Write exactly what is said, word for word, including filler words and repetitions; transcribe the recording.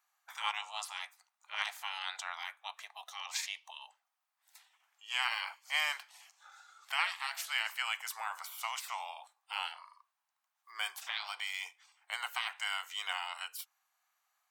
I thought it was like iPhones or like what people call sheeple. Yeah, and that actually I feel like is more of a social um, mentality, and the fact of, you know, it's